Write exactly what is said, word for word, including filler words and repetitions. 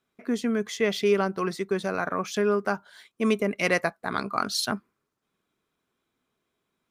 kysymyksiä Sheilan tulisi kysellä Russellilta ja miten edetä tämän kanssa.